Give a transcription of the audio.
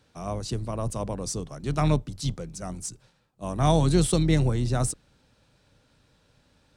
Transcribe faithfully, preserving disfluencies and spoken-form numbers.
然后先发到早报的社团，就当做笔记本这样子哦。然后我就顺便回一下。